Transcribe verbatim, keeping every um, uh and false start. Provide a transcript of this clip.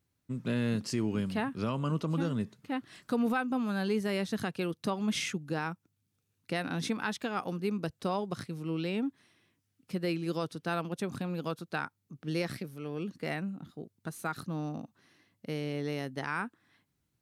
ציורים, זה האמנות המודרנית. כן, כמובן במונליזה יש לך כאילו תור משוגע, כן, אנשים אשכרה עומדים בתור בחבלולים, כדי לראות אותה, למרות שהם יכולים לראות אותה בלי החבלול, כן, אנחנו פסחנו אה, לידה,